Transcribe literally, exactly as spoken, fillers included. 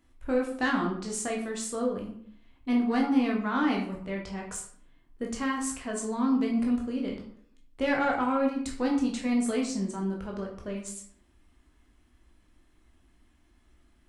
Profound decipher slowly, and when they arrive with their text, the task has long been completed. There are already twenty translations on the public place.